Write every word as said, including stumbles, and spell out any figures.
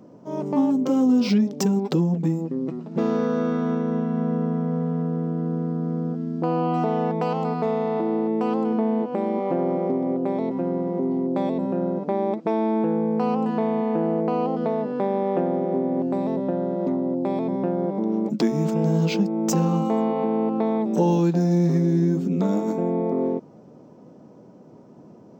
дали життя тобі. Дивне життя, ой дивне.